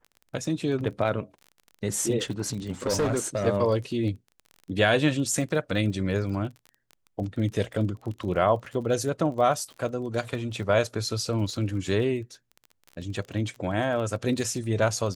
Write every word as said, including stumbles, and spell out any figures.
Faz sentido. Preparo nesse E sentido, assim, de gostei do que você informação. falou aqui. Viagem a gente sempre aprende mesmo, né? Como que o intercâmbio cultural, porque o Brasil é tão vasto, cada lugar que a gente vai, as pessoas são, são de um jeito, a gente aprende com elas, aprende a se virar sozinho.